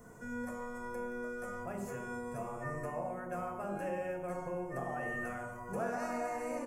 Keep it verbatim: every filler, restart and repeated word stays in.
I sit on board of a Liverpool liner, way